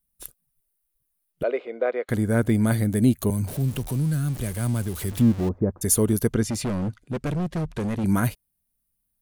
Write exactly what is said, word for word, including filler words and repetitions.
La legendaria calidad de imagen de Nikon, junto con una amplia gama de objetivos y accesorios de precisión, le permite obtener imágenes